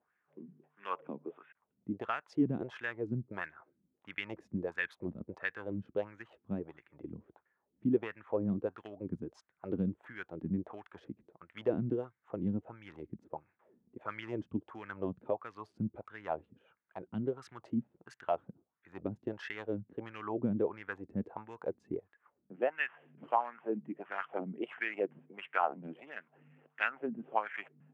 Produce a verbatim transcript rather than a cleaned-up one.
Nordkaukasus. Die Drahtzieher der Anschläge sind Männer. Die wenigsten der Selbstmordattentäterinnen sprengen sich freiwillig in die Luft. Viele werden vorher unter Drogen gesetzt, andere entführt und in den Tod geschickt und wieder andere von ihrer Familie gezwungen. Die Familienstrukturen im Nordkaukasus sind patriarchisch. Ein anderes Motiv ist Rache, wie Sebastian Scheere, Kriminologe an der Universität Hamburg, erzählt. Wenn es Frauen sind, die gesagt haben, ich will jetzt mich da engagieren, dann sind es häufig